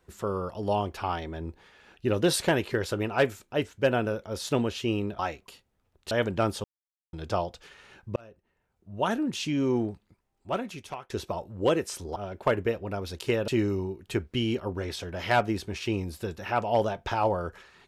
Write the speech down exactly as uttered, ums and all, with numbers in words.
for a long time. And, you know, this is kind of curious. I mean, I've, I've been on a, a snow machine bike. I haven't done so as an adult, but why don't you, why don't you talk to us about what it's like, uh, quite a bit when I was a kid to, to be a racer, to have these machines, to, to have all that power.